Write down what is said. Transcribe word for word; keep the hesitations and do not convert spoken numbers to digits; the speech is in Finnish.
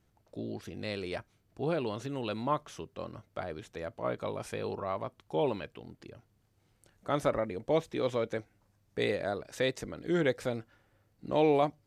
kuusi neljä. Puhelu on sinulle maksuton. Päivystäjä paikalla seuraavat kolme tuntia. Kansanradion postiosoite P L seitsemän yhdeksän nolla